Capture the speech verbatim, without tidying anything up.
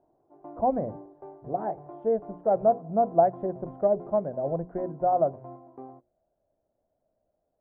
Comment, like, share, subscribe. Not not like, share, subscribe, comment. I want to create a dialogue.